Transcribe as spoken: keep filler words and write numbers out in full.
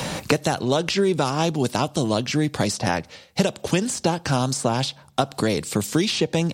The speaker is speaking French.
Get that luxury vibe without the luxury price tag. Hit up quince.com slash upgrade for free shipping